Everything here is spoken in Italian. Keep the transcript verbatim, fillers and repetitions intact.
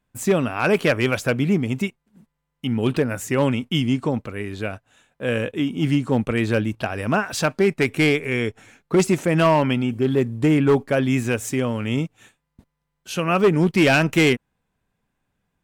nazionale che aveva stabilimenti in molte nazioni, ivi compresa, eh, ivi compresa l'Italia. Ma sapete che eh, questi fenomeni delle delocalizzazioni sono avvenuti anche